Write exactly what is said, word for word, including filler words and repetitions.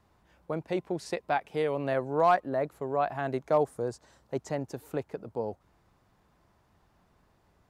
When people sit back here on their right leg for right-handed golfers, they tend to flick at the ball.